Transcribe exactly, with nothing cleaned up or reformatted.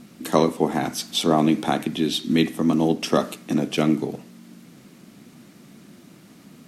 colorful hats surrounding packages made from an old truck in a jungle.